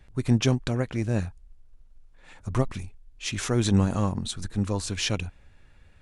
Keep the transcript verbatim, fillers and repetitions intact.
We can jump directly there." Abruptly, she froze in my arms with a convulsive shudder.